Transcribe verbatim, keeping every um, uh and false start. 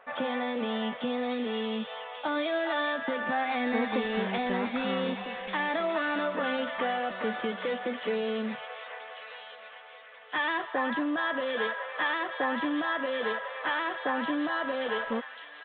Killing me, killing me. Oh, your love takes my energy, energy. I don't wanna wake up, cause you're just a dream. I want you, my baby. I want you, my baby. I want you, my baby.